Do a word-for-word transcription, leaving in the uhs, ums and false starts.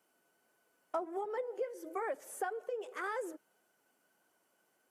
A woman gives birth, something as